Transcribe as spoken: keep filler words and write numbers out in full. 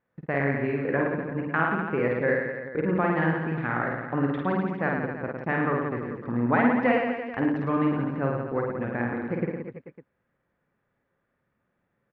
Sarah U. It opens in the Abbey Theatre, written by Nancy Harris, on the twenty-seventh of September, which is this coming Wednesday, and it's running until the fourth of November. Tickets